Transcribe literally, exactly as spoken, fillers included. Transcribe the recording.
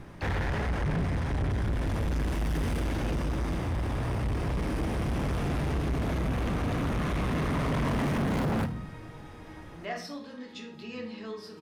Nestled in the Judean hills of